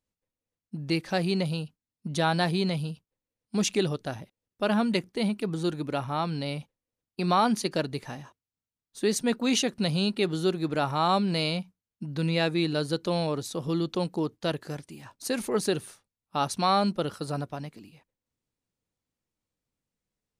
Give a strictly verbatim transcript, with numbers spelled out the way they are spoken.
دیکھا ہی نہیں، جانا ہی نہیں، مشکل ہوتا ہے۔ پر ہم دیکھتے ہیں کہ بزرگ ابراہیم نے ایمان سے کر دکھایا۔ سو اس میں کوئی شک نہیں کہ بزرگ ابراہیم نے دنیاوی لذتوں اور سہولتوں کو ترک کر دیا، صرف اور صرف آسمان پر خزانہ پانے کے لیے۔